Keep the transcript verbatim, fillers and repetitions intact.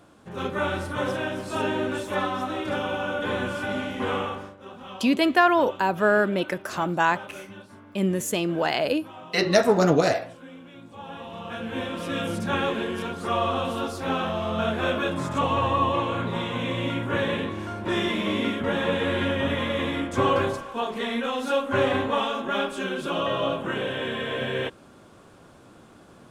Do you think that'll ever make a comeback in the same way? It never went away. Volcanoes of rain, wild raptures of rain.